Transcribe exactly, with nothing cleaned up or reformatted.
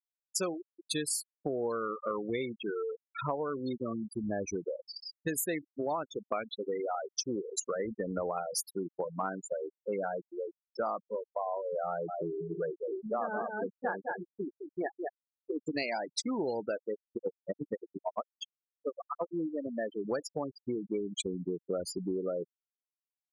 So, just for our wager, how are we going to measure this? Because they've launched a bunch of A I tools, right, in the last three, four months, like A I to rate job profile, A I to rate job uh, yeah, yeah. It's an A I tool that they launched. So how are we going to measure? What's going to be a game changer for us to be like,